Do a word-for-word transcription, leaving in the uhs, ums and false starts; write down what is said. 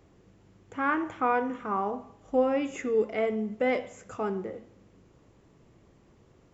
Tan Tarn How Hoey Choo and Babes Conde